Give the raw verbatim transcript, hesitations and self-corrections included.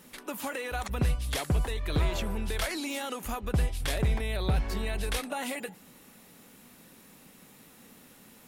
ਫੜੇ ਰੱਬ ਨੇ ਜੱਬ ਤੇ ਕਲੇਸ਼ ਹੁੰਦੇ ਵੈਲੀਆਂ ਨੂੰ ਫੱਬਦੇ ਡੈਰੀ ਨੇ ਇਲਾਚੀਆਂ ਚ ਦੰਦਾਂ ਹੇਠ